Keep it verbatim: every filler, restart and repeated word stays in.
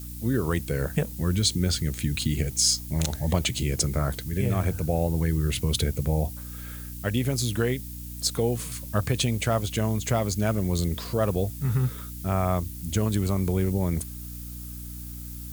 We were right there. Yep. We're just missing a few key hits. Well, a bunch of key hits, in fact. We did yeah. not hit the ball the way we were supposed to hit the ball. Our defense was great. Scove, our pitching, Travis Jones, Travis Nevin was incredible. Mm-hmm. Uh, Jonesy was unbelievable. And